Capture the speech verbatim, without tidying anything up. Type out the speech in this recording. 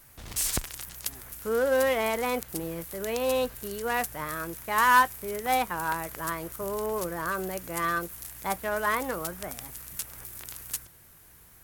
Poor Smith, when she was found, shot through the heart, lying cold on the ground. That's all I know of that.